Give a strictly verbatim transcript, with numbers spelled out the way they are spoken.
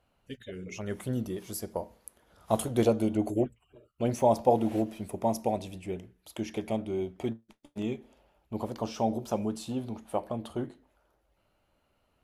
Et que j'en ai aucune idée, je sais pas. Un truc déjà de, de groupe. Moi, il me faut un sport de groupe, il me faut pas un sport individuel. Parce que je suis quelqu'un de peu discipliné. Donc en fait, quand je suis en groupe, ça me motive, donc je peux faire plein de trucs.